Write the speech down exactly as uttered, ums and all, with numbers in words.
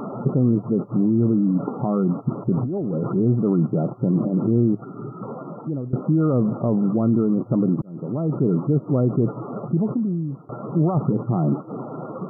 the things that's really hard to deal with is the rejection and is, you know, the fear of, of wondering if somebody's going to like it or dislike it. People can be rough at times.